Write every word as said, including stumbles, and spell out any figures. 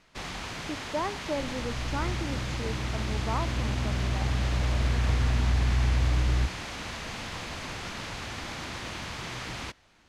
His dad said he was trying to retrieve a mobile phone from the lab.